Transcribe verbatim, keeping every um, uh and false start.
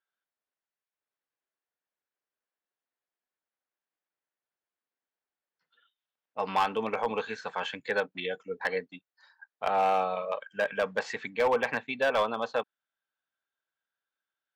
هم عندهم اللحوم رخيصة فعشان كده بياكلوا الحاجات دي. آه لا, لا بس في الجو اللي احنا فيه ده لو انا مثلا